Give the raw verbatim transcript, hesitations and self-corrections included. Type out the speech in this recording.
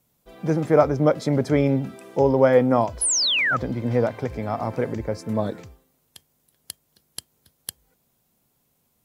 It doesn't feel like there's much in between all the way and not. I don't know if you can hear that clicking. I'll, I'll put it really close to the mic.